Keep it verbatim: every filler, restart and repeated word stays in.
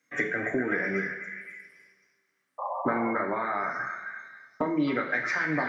เจ็บทั้งคู่เลยอันนี้มันแบบว่าก็มีแบบแอคชั่นบาง